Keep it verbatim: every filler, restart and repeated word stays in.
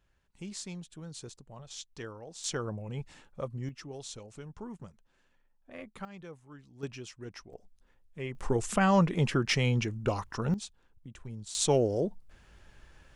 He seems to insist upon a sterile ceremony of mutual self-improvement, a kind of religious ritual, a profound interchange of doctrines between soul